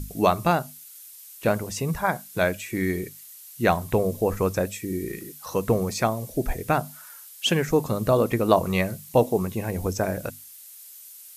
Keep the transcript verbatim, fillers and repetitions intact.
玩伴这样一种心态来去养动物，或者说再去和动物相互陪伴，甚至说可能到了这个老年，包括我们经常也会在